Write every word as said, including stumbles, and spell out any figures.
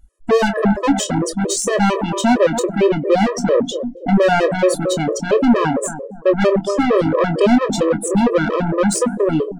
There are conventions which set out each other to great advantage, and there are those which antagonize, but when killing or damaging its neighbor unmercifully.